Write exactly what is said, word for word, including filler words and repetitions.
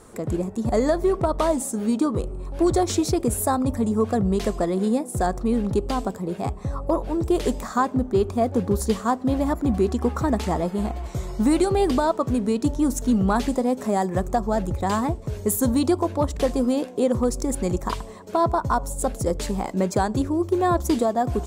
करती रहती है। आई लव यू पापा इस वीडियो में पूजा शीशे के सामने खड़ी होकर मेकअप कर रही है, साथ में उनके पापा खड़े हैं और उनके एक हाथ में प्लेट है तो दूसरे हाथ में वह अपनी बेटी को खाना खिला रहे हैं। वीडियो में एक बाप अपनी बेटी की उसकी माँ की तरह ख्याल रखता हुआ दिख रहा है। इस वीडियो को पोस्ट करते हुए एयर होस्टेस ने लिखा, पापा आप सबसे अच्छे हैं, मैं जानती हूँ कि मैं आपसे ज्यादा कुछ